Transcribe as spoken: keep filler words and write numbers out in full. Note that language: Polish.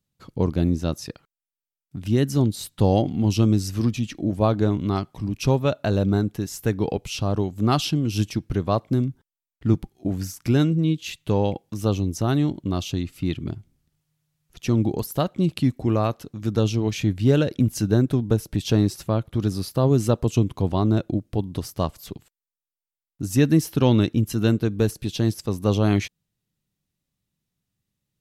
organizacjach. Wiedząc to, możemy zwrócić uwagę na kluczowe elementy z tego obszaru w naszym życiu prywatnym lub uwzględnić to w zarządzaniu naszej firmy. W ciągu ostatnich kilku lat wydarzyło się wiele incydentów bezpieczeństwa, które zostały zapoczątkowane u poddostawców. Z jednej strony incydenty bezpieczeństwa zdarzają się